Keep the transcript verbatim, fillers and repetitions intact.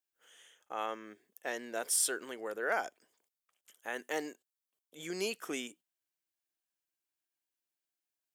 Um, and that's certainly where they're at. And and uniquely,